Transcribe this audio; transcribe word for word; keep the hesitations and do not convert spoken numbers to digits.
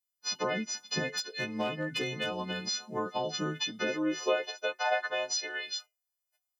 Sprites, text, and minor game elements were altered to better reflect the Pac-Man series.